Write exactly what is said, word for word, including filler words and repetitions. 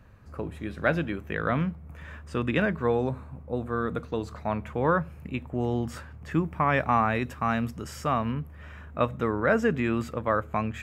Cauchy's residue theorem. So the integral over the closed contour equals two pi I times the sum of the residues of our function